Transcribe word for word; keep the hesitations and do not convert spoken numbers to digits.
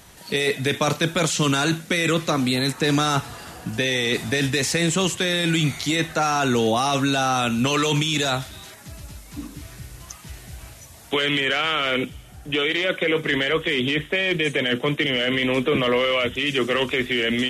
eh, de parte personal, pero también el tema de, del descenso, ¿a usted lo inquieta, lo habla, no lo mira? Pues mira, yo diría que lo primero que dijiste de tener continuidad de minutos no lo veo así. Yo creo que si ven mi